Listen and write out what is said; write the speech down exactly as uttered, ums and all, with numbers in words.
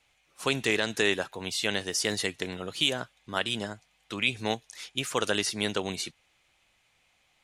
Fue integrante de las comisiones de Ciencia y Tecnología, Marina, Turismo y Fortalecimiento Municipal.